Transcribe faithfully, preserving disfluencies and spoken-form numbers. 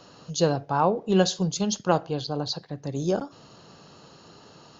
jutge de pau i les funcions pròpies de la secretaria?